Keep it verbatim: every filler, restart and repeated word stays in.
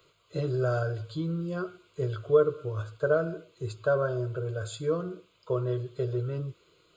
En la alquimia, el cuerpo astral estaba en relación con el elemento.